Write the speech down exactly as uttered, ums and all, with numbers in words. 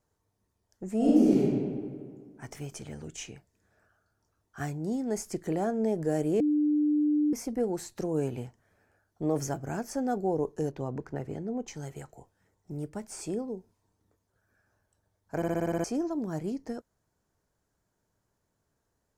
«Видели?» – ответили лучи. Они на стеклянной горе себе устроили, но взобраться на гору эту обыкновенному человеку не под силу. Спросила Марита